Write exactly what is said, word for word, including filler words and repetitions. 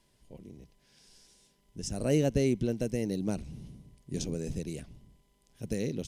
Jolines. Desarráigate y plántate en el mar, y os obedecería. Fíjate, ¿eh? Los